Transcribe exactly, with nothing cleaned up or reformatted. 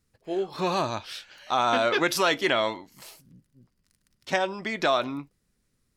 uh, which, like, you know, can be done